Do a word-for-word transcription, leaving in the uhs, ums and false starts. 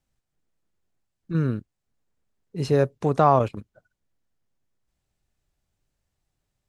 嗯，一些步道什么的。